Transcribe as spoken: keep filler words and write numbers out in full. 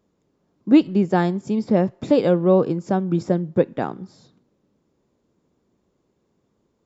weak design seems to have played a role in some recent breakdowns